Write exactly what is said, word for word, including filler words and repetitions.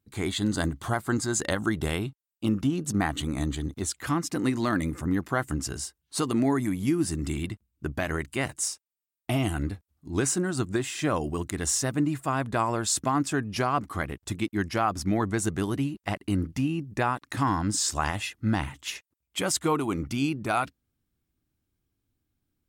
occasions, and preferences every day? Indeed's matching engine is constantly learning from your preferences. So the more you use Indeed, the better it gets. And listeners of this show will get a seventy-five dollars sponsored job credit to get your jobs more visibility at Indeed.com slash match. Just go to Indeed dot com.